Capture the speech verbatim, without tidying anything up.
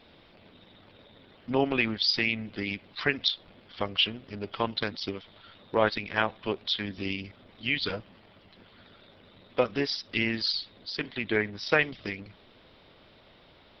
Normally we've seen the print function in the contents of writing output to the user, but this is simply doing the same thing